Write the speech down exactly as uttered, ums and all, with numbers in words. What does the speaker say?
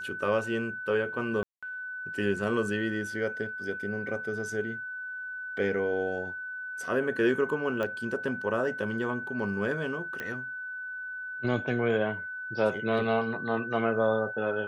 chutaba así en, todavía cuando utilizaban los D V Ds, fíjate, pues ya tiene un rato esa serie. Pero, ¿sabe? Me quedé yo creo como en la quinta temporada y también ya van como nueve, ¿no? Creo. No tengo idea. O sea, Sí, no, no, no, no, no me he dado la tarea de